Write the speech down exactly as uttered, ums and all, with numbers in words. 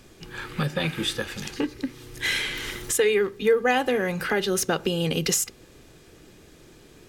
Why, thank you, Stephanie. So you're you're rather incredulous about being a dis-